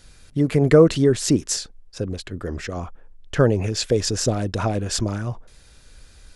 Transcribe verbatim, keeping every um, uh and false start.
"You can go to your seats," said Mister Grimshaw, turning his face aside to hide a smile.